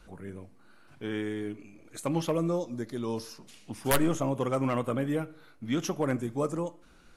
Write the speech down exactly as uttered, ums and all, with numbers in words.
ocurrido. Eh, estamos hablando de que los usuarios han otorgado una nota media de ocho coma cuarenta y cuatro